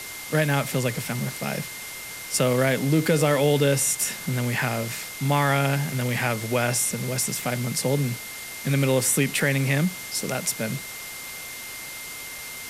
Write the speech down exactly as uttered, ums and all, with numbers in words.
right now it feels like a family of five. So, right, Luca's our oldest, and then we have Mara, and then we have Wes, and Wes is five months old and in the middle of sleep training him. So that's been